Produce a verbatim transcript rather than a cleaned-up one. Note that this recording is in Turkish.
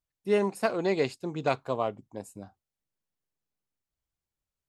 Diyelim ki sen öne geçtin, bir dakika var bitmesine.